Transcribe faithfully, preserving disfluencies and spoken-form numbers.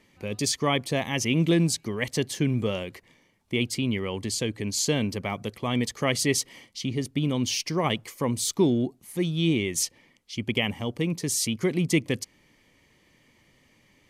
but described her as England's Greta Thunberg. The eighteen-year-old is so concerned about the climate crisis, she has been on strike from school for years. She began helping to secretly dig the